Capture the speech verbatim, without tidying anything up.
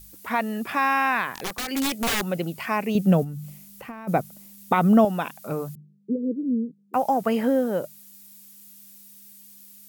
พันผ้าแล้วก็รีดนมมันจะมีท่ารีดนมท่าแบบปั๊มนมอ่ะเออยังไงพวกนี้เอาออกไปเถอะ